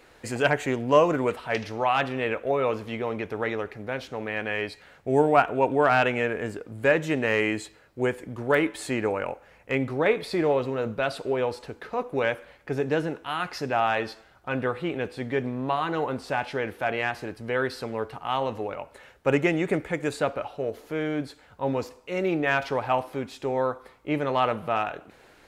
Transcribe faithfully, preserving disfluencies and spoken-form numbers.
This is actually loaded with hydrogenated oils if you go and get the regular conventional mayonnaise. What we're, what we're adding in is Vegenaise with grapeseed oil. And grapeseed oil is one of the best oils to cook with because it doesn't oxidize under heat, and it's a good monounsaturated fatty acid. It's very similar to olive oil. But again, you can pick this up at Whole Foods, almost any natural health food store, even a lot of uh,